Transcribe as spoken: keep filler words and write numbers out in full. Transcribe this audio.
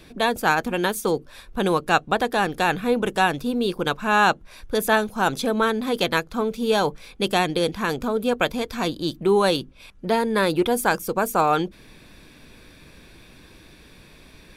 ด้านสาธารณสุขผนวกกับมาตรการการให้บริการที่มีคุณภาพเพื่อสร้างความเชื่อมั่นให้แก่นักท่องเที่ยวในการเดินทางท่องเที่ยวประเทศไทยอีกด้วยด้านนายยุทธศักดิ์สุภศร